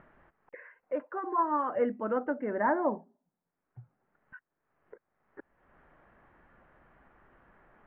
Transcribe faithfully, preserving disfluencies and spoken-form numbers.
Es como el poroto quebrado.